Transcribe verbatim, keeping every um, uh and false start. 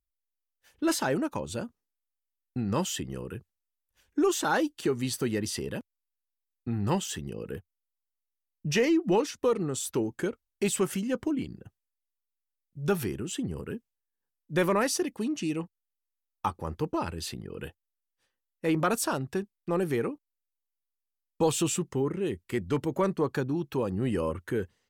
La sai una cosa? No, signore. Lo sai che ho visto ieri sera? No, signore. J. Washburn Stoker e sua figlia Pauline. Davvero, signore? Devono essere qui in giro. A quanto pare, signore. È imbarazzante, non è vero? Posso supporre che dopo quanto accaduto a New York